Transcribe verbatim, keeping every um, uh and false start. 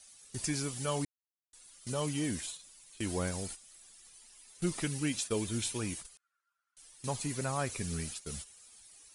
"It is of no, no use," she wailed. "Who can reach those who sleep? Not even I can reach them."